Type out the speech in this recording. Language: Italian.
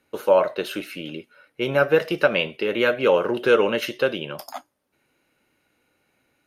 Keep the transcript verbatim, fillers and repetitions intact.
forte sui fili e inavvertitamente riavviò il routerone cittadino.